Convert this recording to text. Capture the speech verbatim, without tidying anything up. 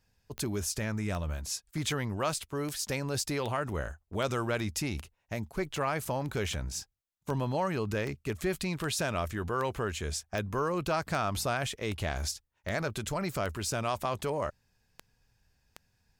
to withstand the elements, featuring rust-proof stainless steel hardware, weather-ready teak, and quick-dry foam cushions. For Memorial Day, get fifteen percent off your Burrow purchase at burrow.com slash ACAST and up to twenty-five percent off outdoor.